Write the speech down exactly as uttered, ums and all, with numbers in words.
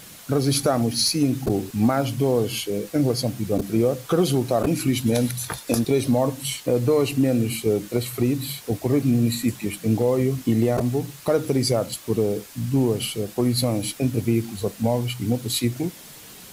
registramos cinco mais dois em relação ao período anterior, que resultaram, infelizmente, em três mortos, dois menos três feridos, ocorridos nos municípios de Ngoio e Ilhambo, caracterizados por duas colisões entre veículos automóveis e motociclos,